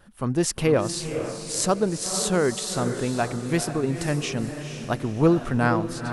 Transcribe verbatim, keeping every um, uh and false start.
From this chaos, suddenly surged something like a visible intention, like a will pronounced.